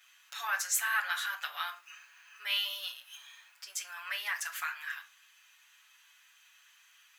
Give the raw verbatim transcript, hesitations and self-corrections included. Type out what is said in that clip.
พอจะทราบแล้วค่ะแต่ว่าไม่จริงๆมันไม่อยากจะฟังอะค่ะ